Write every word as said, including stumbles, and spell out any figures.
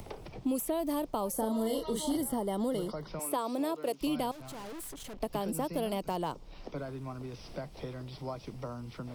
मुसळधार पावसामुळे उशीर झाल्यामुळे सामना प्रति डाव चाळीस षटकांचा करण्यात आला.